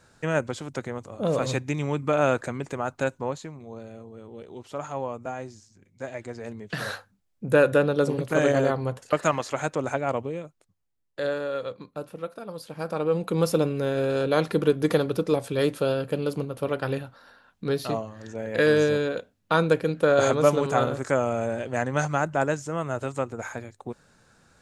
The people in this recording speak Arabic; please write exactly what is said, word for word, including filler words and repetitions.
تقييمات، بشوف التقييمات اه، اه فشدني موت بقى، كملت معاه التلات مواسم و... و... و... وبصراحة هو ده عايز، ده إعجاز علمي بصراحة. ده ده انا طب لازم انت اتفرج عليه عامة. اتفرجت على مسرحيات ولا حاجة عربية؟ آه، اتفرجت على مسرحيات عربية، ممكن مثلا آه، العيال كبرت دي كانت بتطلع في العيد فكان لازم نتفرج عليها. ماشي. اه زيك بالظبط. آه، عندك انت بحبها مثلا موت على ما فكرة، يعني مهما عدى عليها الزمن هتفضل تضحكك.